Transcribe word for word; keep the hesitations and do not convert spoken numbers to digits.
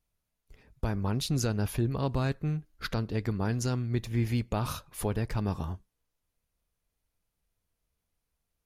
Bei manchen seiner Filmarbeiten stand er gemeinsam mit Vivi Bach vor der Kamera.